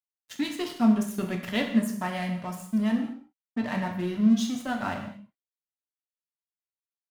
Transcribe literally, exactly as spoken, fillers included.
Schließlich kommt es zur Begräbnisfeier in Bosnien mit einer wilden Schießerei.